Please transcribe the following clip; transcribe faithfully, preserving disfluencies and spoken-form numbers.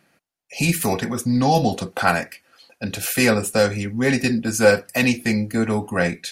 He thought it was normal to panic and to feel as though he really didn't deserve anything good or great.